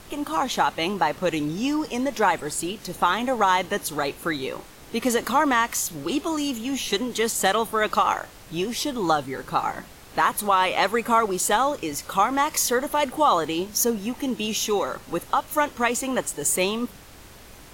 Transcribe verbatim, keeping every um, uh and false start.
In car shopping by putting you in the driver's seat to find a ride that's right for you. Because at CarMax, we believe you shouldn't just settle for a car. You should love your car. That's why every car we sell is CarMax certified quality, so you can be sure, with upfront pricing that's the same